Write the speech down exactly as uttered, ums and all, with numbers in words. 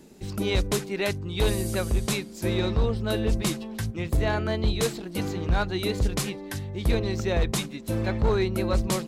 С ней потерять в нее нельзя влюбиться, ее нужно любить. Нельзя на нее сердиться, не надо ее сердить. Ее нельзя обидеть, такое невозможно.